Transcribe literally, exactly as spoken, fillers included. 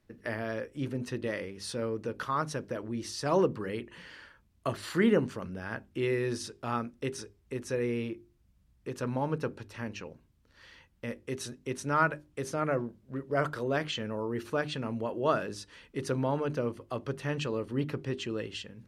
uh, even today. So the concept that we celebrate of freedom from that is um, it's it's a it's a moment of potential. It's it's not it's not a re- recollection or a reflection on what was. It's a moment of, of potential, of recapitulation.